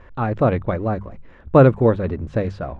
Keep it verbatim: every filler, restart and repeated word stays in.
I thought it quite likely, but of course I didn't say so.